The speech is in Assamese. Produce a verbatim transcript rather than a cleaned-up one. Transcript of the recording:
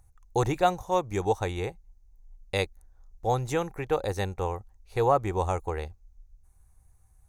অধিকাংশ ব্যৱসায়ীয়ে এক পঞ্জীয়নকৃত এজেণ্টৰ সেৱা ব্যৱহাৰ কৰে।